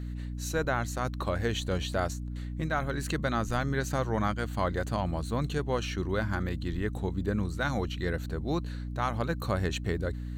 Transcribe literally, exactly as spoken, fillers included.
سه درصد کاهش داشته است. این در حالی است که به نظر میرسد رونق فعالیت آمازون که با شروع همهگیری کووید نوزده اوج گرفته بود در حال کاهش پیدا